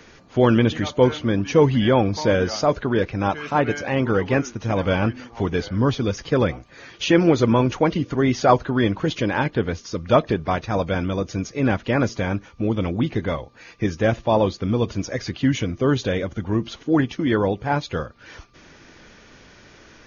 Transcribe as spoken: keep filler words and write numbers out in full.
Foreign Ministry spokesman Cho Hee-young says South Korea cannot hide its anger against the Taliban for this merciless killing. Shim was among twenty-three South Korean Christian activists abducted by Taliban militants in Afghanistan more than a week ago. His death follows the militants' execution Thursday of the group's forty-two-year-old pastor.